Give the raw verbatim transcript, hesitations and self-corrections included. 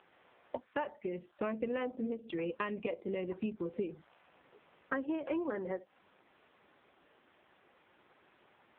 That's good, so I can learn some history and get to know the people too. I hear England has...